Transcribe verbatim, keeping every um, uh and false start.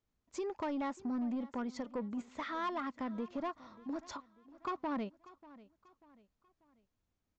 प्राचीन कैलाश मन्दिर परिसरको विशाल आकार देखेर म छक्क परे।